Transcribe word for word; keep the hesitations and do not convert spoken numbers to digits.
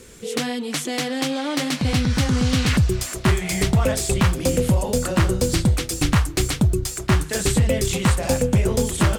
When you sit alone and think of me, do you wanna see me focus? The synergies that builds up.